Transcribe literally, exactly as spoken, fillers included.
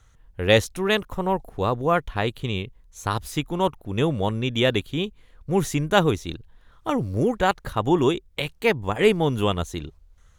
ৰেষ্টুৰেণ্টখনৰ খোৱা-বোৱাৰ ঠাইখিনিৰ চাফ-চিকুণত কোনেও মন নিদিয়া দেখি মোৰ চিন্তা হৈছিল আৰু মোৰ তাত খাবলৈ একেবাৰেই মন যোৱা নাছিল।